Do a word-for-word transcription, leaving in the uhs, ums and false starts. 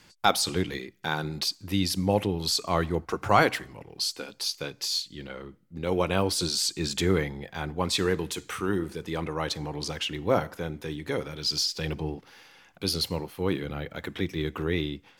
Absolutely. And these models are your proprietary models that that you know no one else is is doing. And once you're able to prove that the underwriting models actually work, then there you go. That is a sustainable business model for you. And I, I completely agree.